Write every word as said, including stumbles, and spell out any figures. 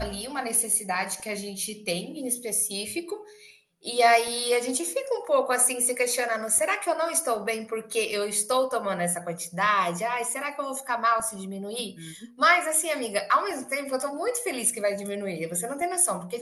ali uma necessidade que a gente tem em específico, e aí a gente fica um pouco assim se questionando, será que eu não estou bem porque eu estou tomando essa quantidade? Ai, será que eu vou ficar mal se diminuir? Uhum. Mas assim, amiga, ao mesmo tempo eu estou muito feliz que vai diminuir, você não tem noção, porque